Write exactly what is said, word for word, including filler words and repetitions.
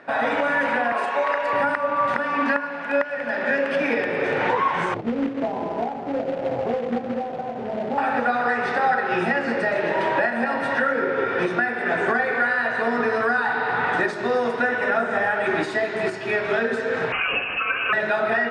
He wears a sports coat, cleans up good, and a good kid. Mark has already started. He hesitated. That helps Drew. He's making a great ride going to the right. This bull's thinking, okay, I need to shake this kid loose. Okay.